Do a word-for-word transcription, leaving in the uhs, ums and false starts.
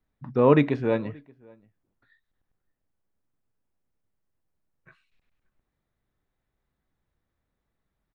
computador y que se dañe.